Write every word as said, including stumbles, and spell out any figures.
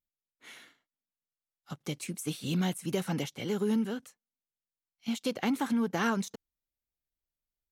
Ob der Typ sich jemals wieder von der Stelle rühren wird? Er steht einfach nur da und